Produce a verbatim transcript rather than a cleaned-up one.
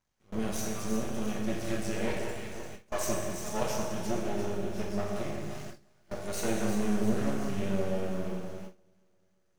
première saison, on était très direct, passé plus proche, on peut dire, de, de marquer. Après ça, ils ont mis le mot, puis euh,